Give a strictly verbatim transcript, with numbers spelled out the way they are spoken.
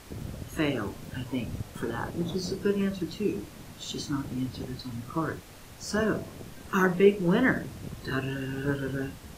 fail, I think, for that, which is a good answer too. It's just not the answer that's on the card. So, our big winner, da da da da da da,